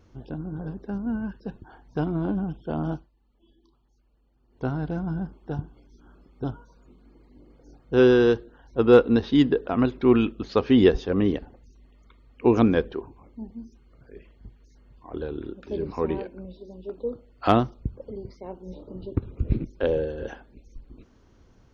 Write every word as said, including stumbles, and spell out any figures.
da da da da da da da da. آه هذا نشيد عملته الصفية الشامية وغنته على الجمهورية. ها؟ آه